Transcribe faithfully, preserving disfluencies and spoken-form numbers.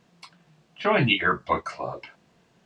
Join the Ear Book Club.